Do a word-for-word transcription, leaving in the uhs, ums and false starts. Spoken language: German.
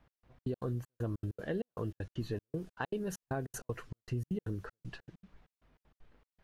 wir unsere manuelle Untertitelung eines Tages automatisieren könnten.